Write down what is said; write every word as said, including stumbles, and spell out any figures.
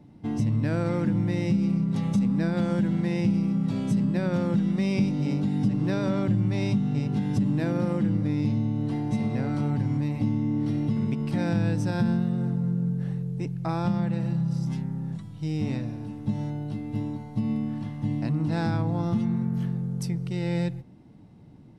Say no to me, say no to me, say no to me, say no to me, say no to me, say no to me. And because I'm the artist here, and I want to get